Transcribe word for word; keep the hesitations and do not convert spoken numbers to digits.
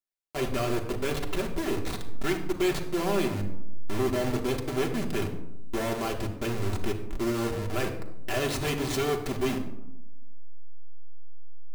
I dine at the best cafes, drink the best wine, live on the best of everything, while my defenders get poor and late, as they deserve to be.